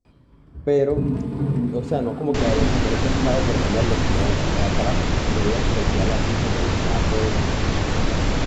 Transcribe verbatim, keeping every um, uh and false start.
Pero, o sea, no como que haya un interés pescado por tenerlo, sino, o sea, para que lo vean especial así como el plato.